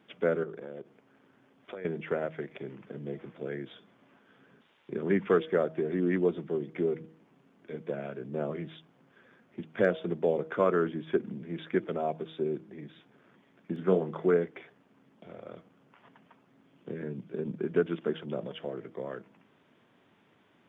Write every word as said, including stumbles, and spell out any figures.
better at playing in traffic and, and making plays. You know, when he first got there, he, he wasn't very good at that, and now he's he's passing the ball to cutters. He's hitting, he's skipping opposite. He's he's going quick, uh, and and it, that just makes him that much harder to guard.